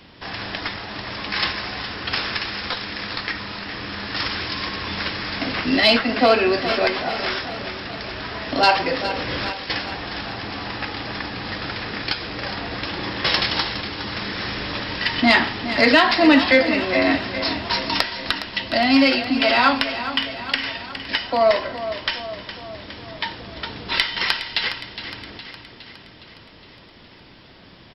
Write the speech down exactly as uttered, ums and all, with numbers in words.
Nice and coated with the soy sauce. Lots of good stuff. Now, there's not too much dripping in it. But any that you can get out, just pour over.